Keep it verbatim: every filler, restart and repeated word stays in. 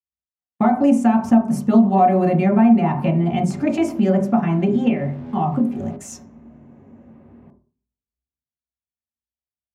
Barkley sops up the spilled water with a nearby napkin and scritches Felix behind the ear. Aw, good Felix.